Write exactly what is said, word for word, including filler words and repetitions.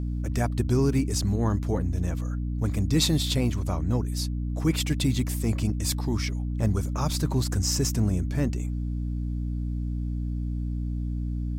Adaptability is more important than ever. When conditions change without notice, quick strategic thinking is crucial. And with obstacles consistently impending,